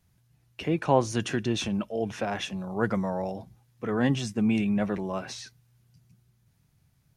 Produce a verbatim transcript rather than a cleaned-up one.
Kay calls the tradition old-fashioned rigmarole, but arranges the meeting nevertheless.